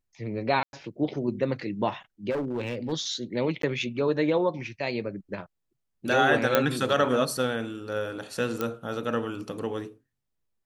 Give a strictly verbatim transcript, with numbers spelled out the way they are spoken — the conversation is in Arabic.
تبقى قاعد في كوخ وقدامك البحر، جو ها- بص لو انت مش الجو ده جوك مش هتعجبك ده. لا جو عادي، انا هادي نفسي اجرب وهدوء. اصلا ال- الاحساس ده، عايز اجرب التجربة دي.